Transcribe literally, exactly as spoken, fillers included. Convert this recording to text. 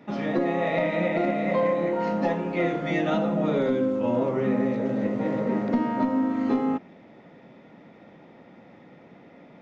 Then give me another word for it.